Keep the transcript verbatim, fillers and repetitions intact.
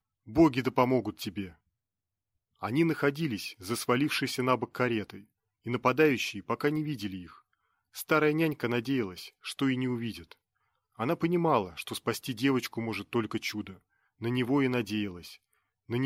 Боги да помогут тебе!» Они находились за свалившейся на бок каретой, и нападающие пока не видели их. Старая нянька надеялась, что и не увидят. Она понимала, что спасти девочку может только чудо. На него и надеялась.